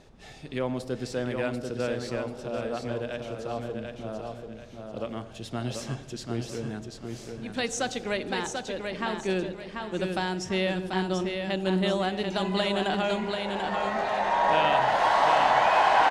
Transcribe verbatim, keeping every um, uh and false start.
He almost did the same he again today, so uh, that made it extra tough. And, uh, I don't know, just managed to, to squeeze through in the end. You played such a great match, such a great how good with the fans here and on Henman Hill and in Dunblane and at home.